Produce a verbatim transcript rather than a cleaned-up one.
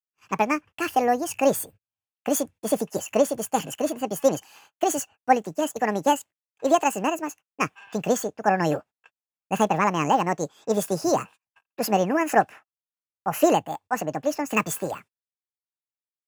να περνά κάθε λογής κρίση. Κρίση της ηθικής, κρίση της τέχνης, κρίση της επιστήμης, κρίσεις πολιτικές, οικονομικές, ιδιαίτερα στις μέρες μας, να, την κρίση του κορονοϊού. Δεν θα υπερβάλαμε αν λέγαμε ότι η δυστυχία του σημερινού ανθρώπου οφείλεται ως επιτοπλίστων στην απιστία.